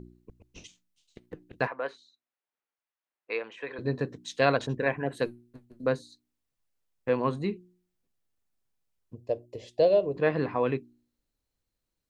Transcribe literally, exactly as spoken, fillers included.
ترتاح بس. هي مش فكرة إن أنت بتشتغل عشان تريح نفسك بس. فاهم قصدي؟ أنت بتشتغل وتريح اللي حواليك.